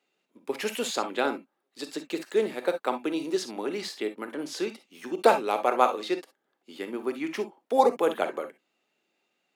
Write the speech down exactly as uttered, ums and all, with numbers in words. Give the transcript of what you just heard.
بہٕ چھُس نہٕ سمجھان زِ ژٕ کِتھ کٔنۍ ہٮ۪ککھ کمپنی ہٕنٛدِس مٲلی سٹیٹمنٹن سۭتۍ یوٗتاہ لاپرواہ ٲسِتھ ییٚمہِ ؤرۍ یہِ چھُ پوٗرٕ پٲٹھۍ گڑبڑ۔